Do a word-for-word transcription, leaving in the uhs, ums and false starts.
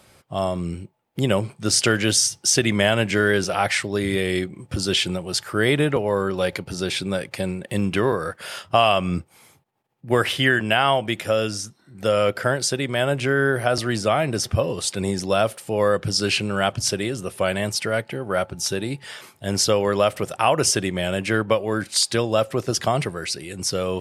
um, you know, the Sturgis city manager is actually a position that was created or like a position that can endure. Um, we're here now because the current city manager has resigned his post and he's left for a position in Rapid City as the finance director of Rapid City. And so we're left without a city manager, but we're still left with this controversy. And so